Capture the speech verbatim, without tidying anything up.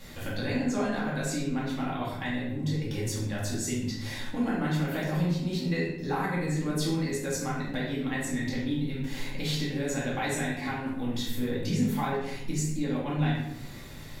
verdrängen sollen, aber dass sie manchmal auch eine gute Ergänzung dazu sind. Und man manchmal vielleicht auch nicht, nicht in der Lage der Situation ist, dass man bei jedem einzelnen Termin im echten Hörsaal dabei sein kann. Und für diesen Fall ist Ihre Online-